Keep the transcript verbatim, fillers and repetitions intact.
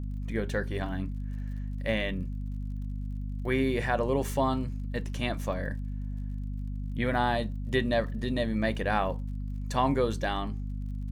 to go turkey hunting, and we had a little fun at the campfire. You and I didn't ever, didn't even make it out. Tom goes down.